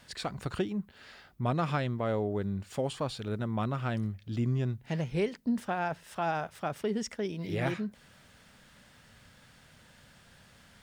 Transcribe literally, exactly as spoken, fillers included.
sang fra krigen. Mannerheim var jo en forsvars, eller den er Mannerheim-linjen. Han er helten fra, fra, fra frihedskrigen ja. i nitten.